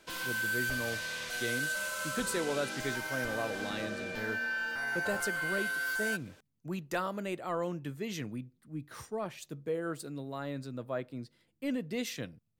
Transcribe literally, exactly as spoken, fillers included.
the divisional games. You could say, well, that's because you're playing a lot of Lions and Bears. But that's a great thing. We dominate our own division. We we crush the Bears and the Lions and the Vikings. In addition